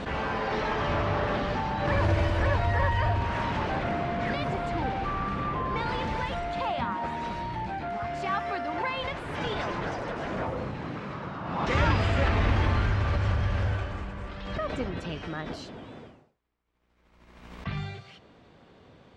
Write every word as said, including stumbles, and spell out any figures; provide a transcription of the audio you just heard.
Didn't take much.